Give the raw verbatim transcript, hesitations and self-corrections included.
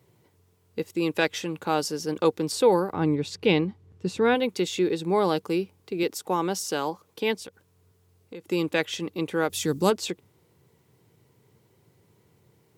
If the infection causes an open sore on your skin, the surrounding tissue is more likely to get squamous cell cancer. If the infection interrupts your blood circulation,